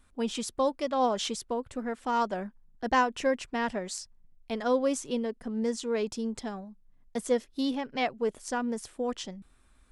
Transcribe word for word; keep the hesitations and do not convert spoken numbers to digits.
When she spoke at all, she spoke to her father about church matters, and always in a commiserating tone, as if he had met with some misfortune.